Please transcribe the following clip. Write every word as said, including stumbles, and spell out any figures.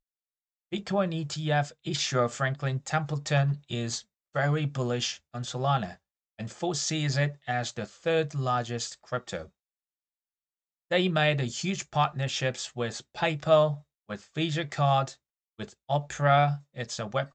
Bitcoin E T F issuer Franklin Templeton is very bullish on Solana and foresees it as the third largest crypto. They made a huge partnerships with PayPal, with Visa Card, with Opera, it's a web